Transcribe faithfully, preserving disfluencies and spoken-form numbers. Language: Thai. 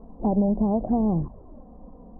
แปดโมงเช้าค่ะ